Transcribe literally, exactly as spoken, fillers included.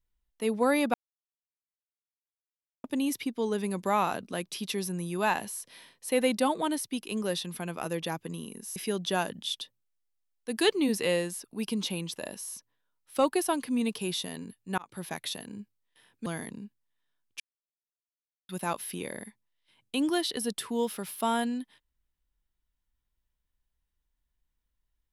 They worry about Japanese people living abroad, like teachers in the U S, say they don't want to speak English in front of other Japanese. They feel judged. The good news is we can change this. Focus on communication, not perfection. Learn without fear. English is a tool for fun,